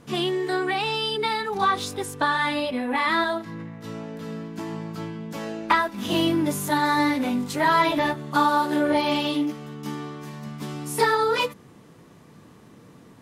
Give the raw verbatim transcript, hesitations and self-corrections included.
Came the rain and washed the spider out. Out came the sun and dried up all the rain. So it